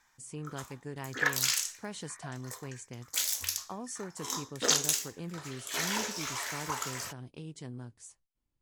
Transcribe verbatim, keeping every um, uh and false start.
Seemed like a good idea. Precious time was wasted. All sorts of people showed up for interviews only to be discarded based on age and looks.